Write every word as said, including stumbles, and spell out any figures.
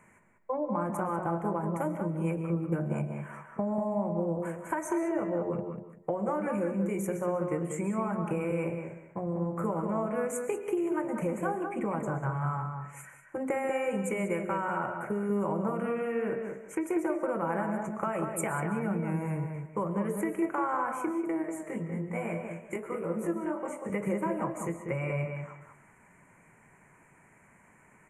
어, 맞아. 나도 완전 동의해, 그 의견에. 어, 뭐, 사실, 뭐, 언어를 배우는 데 있어서 이제 중요한 게, 어, 그 언어를 스피킹하는 대상이 필요하잖아. 근데 이제 내가 그 언어를 실질적으로 말하는 국가에 있지 않으면은 그 언어를 쓰기가 힘들 수도 있는데, 이제 그걸 연습을 하고 싶은데 대상이 없을 때,